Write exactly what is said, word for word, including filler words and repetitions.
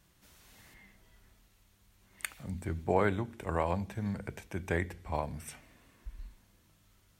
The boy looked around him at the date palms.